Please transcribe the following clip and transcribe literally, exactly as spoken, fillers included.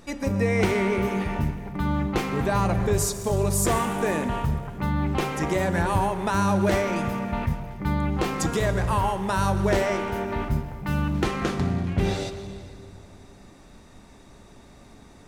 The day without a fistful of something to get me on my way, to get me on my way.